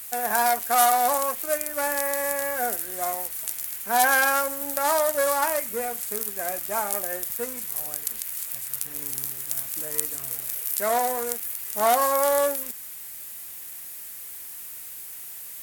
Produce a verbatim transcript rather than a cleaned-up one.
have costly burial, and all will I give to the jolly sea boy, that the things I've laid on his shoulders. Oh,